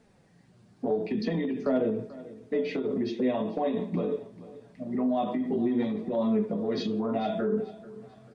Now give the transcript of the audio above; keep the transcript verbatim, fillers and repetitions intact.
We'll continue to try to make sure that we stay on point, but we don't want people leaving feeling like the voices were not heard.